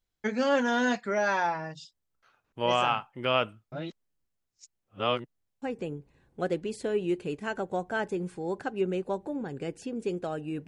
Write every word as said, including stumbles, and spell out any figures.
You're gonna crash。哇 ，God， 規定，我哋必須與其他嘅國家政府給予美國公民嘅簽證待遇。